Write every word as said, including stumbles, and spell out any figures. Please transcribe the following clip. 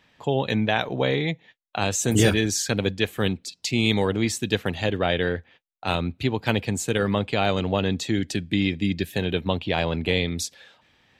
in that way, uh, since yeah. it is kind of a different team, or at least the different head writer. Um, people kind of consider Monkey Island one and two to be the definitive Monkey Island games.